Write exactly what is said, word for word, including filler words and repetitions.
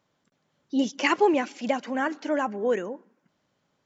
Il capo mi ha affidato un altro lavoro?